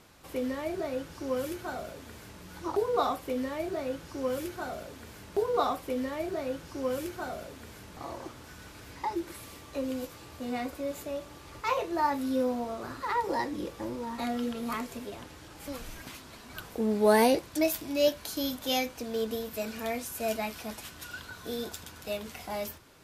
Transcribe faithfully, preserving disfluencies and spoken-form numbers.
Finai Lake Warm Hug. Hola, Finai Lake Warm Hug. Hola, Finai Lake Warm Hug. Oh, hugs. And we, we have to say, I love you, Ola. I love you, Ola. And we have to go. What? Miss Nikki gave me these and her said I could eat them because